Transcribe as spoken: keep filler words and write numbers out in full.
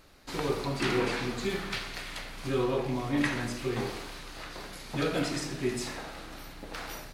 Cilvēku koncentrēt funkciju, dēļ laukumā viens un viens plīvi. Jautājums izskatīts.